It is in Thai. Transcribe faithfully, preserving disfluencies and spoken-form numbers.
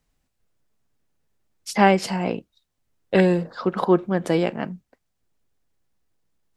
ใช่ใช่เออคุ้นๆเหมือนจะอย่างนั้น